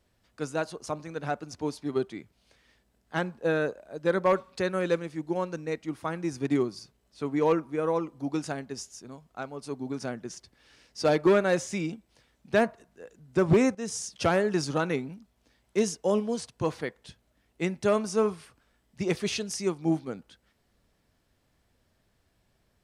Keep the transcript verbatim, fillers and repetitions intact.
because that's something that happens post-puberty. And uh, there are about ten or eleven. If you go on the net, you'll find these videos. So we all we are all Google scientists. You know, I'm also a Google scientist. So I go and I see that the way this child is running is almost perfect in terms of the efficiency of movement.